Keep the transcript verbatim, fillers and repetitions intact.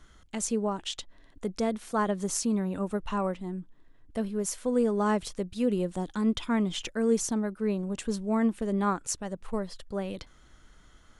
As he watched, the dead flat of the scenery overpowered him, though he was fully alive to the beauty of that untarnished early summer green which was worn for the nonce by the poorest blade.